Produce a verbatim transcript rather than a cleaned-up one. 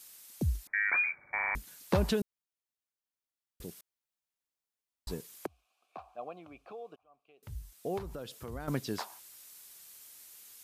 Don't turn it. Now when you record the drum kit, all of those parameters